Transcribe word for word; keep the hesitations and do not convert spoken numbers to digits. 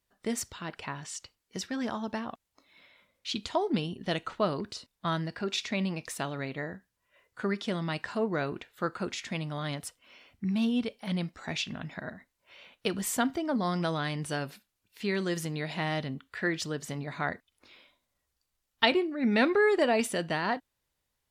this podcast is really all about. She told me that a quote on the Coach Training Accelerator curriculum I co-wrote for Coach Training Alliance made an impression on her. It was something along the lines of, fear lives in your head and courage lives in your heart. I didn't remember that I said that,